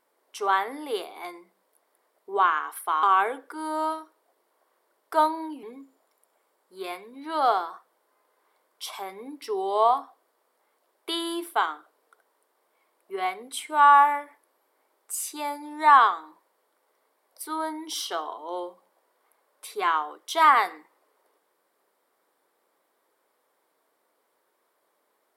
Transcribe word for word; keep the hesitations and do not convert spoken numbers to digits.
转脸，瓦房儿歌，耕耘，炎热，沉着，提防，圆圈儿，谦让，遵守，挑战。